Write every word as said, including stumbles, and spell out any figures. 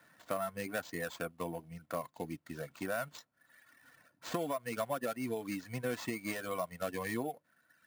talán még veszélyesebb dolog, mint a kovid tizenkilenc. Szó van még a magyar ivóvíz minőségéről, ami nagyon jó.